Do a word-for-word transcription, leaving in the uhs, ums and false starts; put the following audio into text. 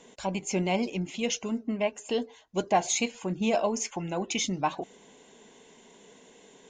Traditionell im Vier-Stunden-Wechsel wird das Schiff von hier aus vom Nautischen Wachhof